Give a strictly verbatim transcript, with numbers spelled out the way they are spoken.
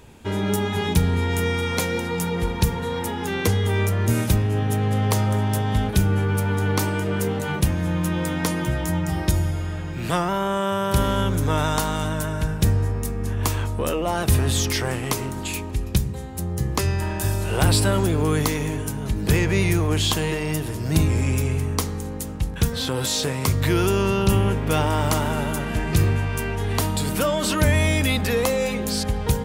My mind, well, life is strange. Last time we were here, baby, you were saving me. So say goodbye to those rainy days.